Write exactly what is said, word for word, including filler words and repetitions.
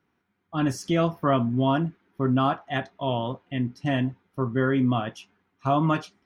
On a scale from one for not at all and ten for very much, how much